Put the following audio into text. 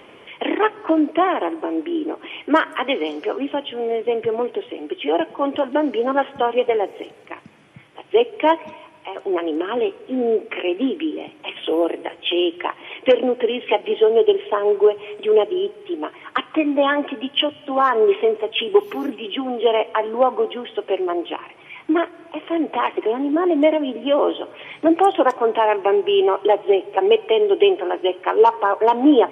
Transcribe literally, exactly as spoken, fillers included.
raccontare al bambino. Ma ad esempio, vi faccio un esempio molto semplice, io racconto al bambino la storia della zecca. La zecca è un animale incredibile, è sorda, cieca, per nutrirsi ha bisogno del sangue di una vittima, attende anche diciotto anni senza cibo pur di giungere al luogo giusto per mangiare. Ma è fantastico, è un animale meraviglioso. Non posso raccontare al bambino la zecca mettendo dentro la zecca la, pa- la mia